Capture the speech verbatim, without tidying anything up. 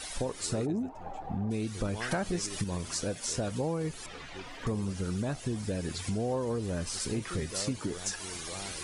Port Salut, made by Trappist monks at Savoy, from their method that is more or less a trade secret.